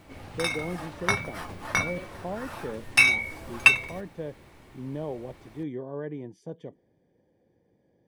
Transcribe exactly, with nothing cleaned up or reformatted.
they're going to say something. And it's hard to not speak. It's hard to know what to do. You're already in such a